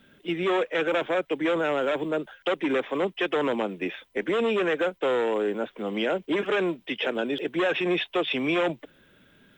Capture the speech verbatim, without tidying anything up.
Οι δύο έγραφα, το οποίο αναγράφονταν το τηλέφωνο και το όνομα της. Επειδή η γυναίκα, το, η αστυνομία, ήβρεν τη Τσανανής, επειδή είναι στο σημείο